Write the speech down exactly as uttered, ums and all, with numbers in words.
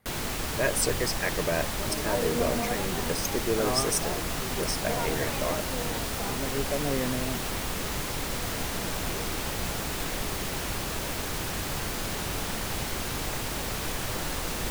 That circus acrobat must have a well-trained vestibular system, the spectator thought. Nakita mo yun na yun.